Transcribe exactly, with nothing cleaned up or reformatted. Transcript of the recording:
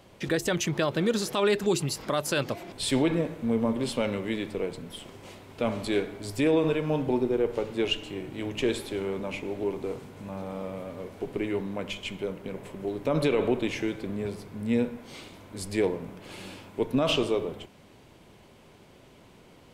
Гостям чемпионата мира составляет восемьдесят процентов. Сегодня мы могли с вами увидеть разницу. Там, где сделан ремонт благодаря поддержке и участию нашего города на, по приему матча чемпионата мира по футболу, и там, где работа еще это не, не сделана. Вот наша задача